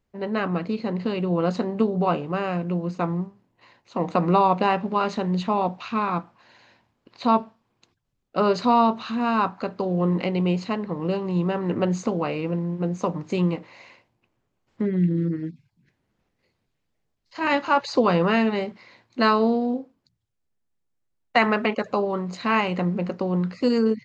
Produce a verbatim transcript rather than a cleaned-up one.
แนะนำอะที่ฉันเคยดูแล้วฉันดูบ่อยมากดูซ้ำสองสามรอบได้เพราะว่าฉันชอบภาพชอบเออชอบภาพการ์ตูนแอนิเมชันของเรื่องนี้มากมันมันสวยมันมันสมจริงอ่ะอืมใช่ภาพสวยมากเลยแล้วแต่มันเป็นการ์ตูนใช่แต่มันเป็นการ์ตูนคือ